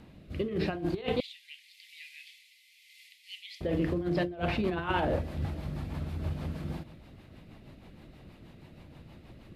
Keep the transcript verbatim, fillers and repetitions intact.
in un chantier che comincia a trascinare.